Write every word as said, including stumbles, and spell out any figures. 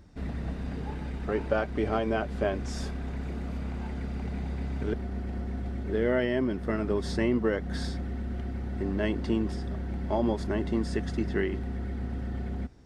right back behind that fence. There I am in front of those same bricks in nineteen, almost nineteen sixty-three.